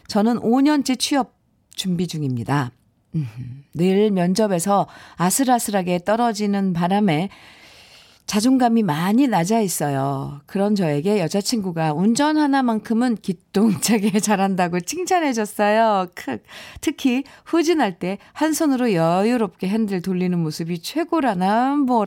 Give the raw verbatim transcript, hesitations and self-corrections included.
저는 오 년째 취업 준비 중입니다. 음, 늘 면접에서 아슬아슬하게 떨어지는 바람에 자존감이 많이 낮아 있어요. 그런 저에게 여자친구가 운전 하나만큼은 기똥차게 잘한다고 칭찬해줬어요. 특히 후진할 때 한 손으로 여유롭게 핸들 돌리는 모습이 최고라나 뭐